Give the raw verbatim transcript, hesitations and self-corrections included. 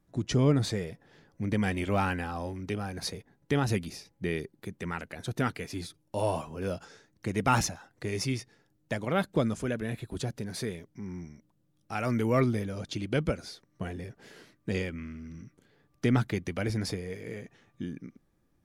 escuchó, no sé, un tema de Nirvana o un tema de, no sé, temas X de, que te marcan. Esos temas que decís, oh, boludo, ¿qué te pasa? Que decís, ¿te acordás cuando fue la primera vez que escuchaste, no sé, um, Around the World de los Chili Peppers? Ponele. Eh, temas que te parecen, no sé,